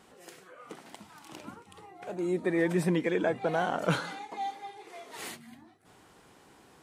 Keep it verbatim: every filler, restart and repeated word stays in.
अरे तरी दिसून निकले लागतं ना.